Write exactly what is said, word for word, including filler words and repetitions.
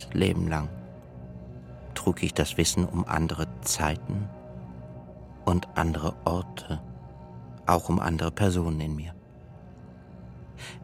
Leben lang trug ich das Wissen um andere Zeiten und andere Orte, auch um andere Personen in mir.